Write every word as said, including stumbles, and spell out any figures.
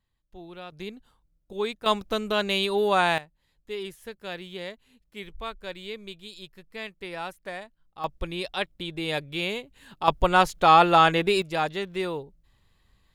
पूरा दिन कोई कम्म-धंदा नेईं होआ ऐ ते इस करियै कृपा करियै मिगी इक घैंटे आस्तै अपनी हट्टी दे अग्गें अपना स्टाल लाने दी इजाज़त देओ।